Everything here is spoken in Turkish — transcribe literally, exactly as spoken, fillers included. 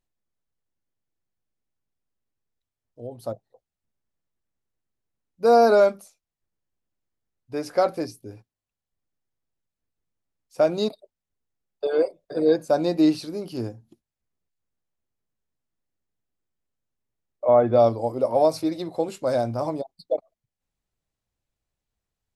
Oğlum sen. Dırınt. Descartes'ti. Sen niye evet, evet sen niye değiştirdin ki? Hayda abi. o- Öyle avans veri gibi konuşma yani. Tamam ya.